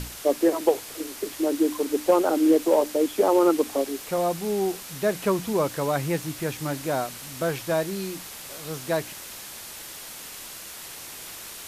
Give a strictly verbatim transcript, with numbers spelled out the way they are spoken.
و پیان با پێشمەرگەی کوردستان ئەمنیەت و ئاسایشی ئەمانە بپارێت. کەوا بوو دەرکەوتووە کەوا هێزی پێشمەرگە بەشداری ڕزگار